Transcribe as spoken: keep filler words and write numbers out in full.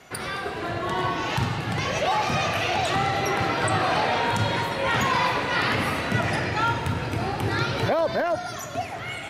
Help, help!